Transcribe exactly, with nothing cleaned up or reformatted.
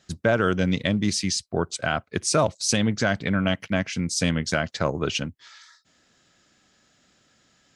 better than the N B C Sports app itself. Same exact internet connection, same exact television.